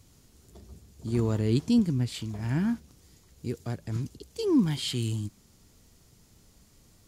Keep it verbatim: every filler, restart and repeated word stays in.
You are a eating machine, huh? You are an eating machine.